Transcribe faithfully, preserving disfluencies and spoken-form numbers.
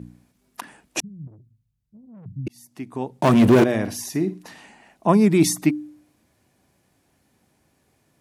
Distico ogni due versi, ogni distico